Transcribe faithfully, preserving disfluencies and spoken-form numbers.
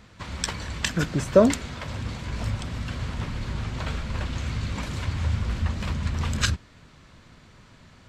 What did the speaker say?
Aqui estão.